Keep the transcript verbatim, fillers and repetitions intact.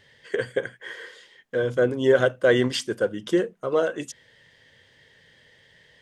Efendim, ye hatta yemiş de tabii ki ama hiç